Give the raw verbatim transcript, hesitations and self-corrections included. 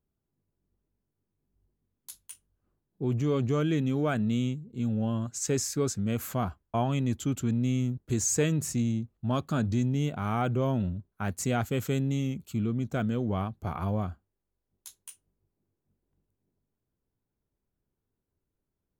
Ojú ọjọ́ lè ní wà ní ìwọ̀n Celsius mẹ́fà, àwọn ìnìtútù ní pẹ̀sẹ́ǹtì mọ́kàndínláàádọ́rùn-ún àti afẹ́fẹ́ ní kìlómítà mẹ́wàá per hour.